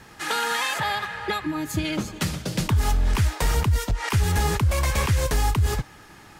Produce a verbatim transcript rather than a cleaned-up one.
No more tears.